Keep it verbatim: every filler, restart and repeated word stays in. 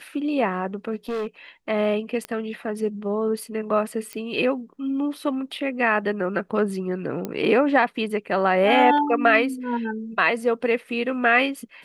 filiado, porque é, em questão de fazer bolo, esse negócio assim, eu não sou muito chegada não na cozinha, não. Eu já fiz aquela época, mas, Ah, mas eu prefiro mais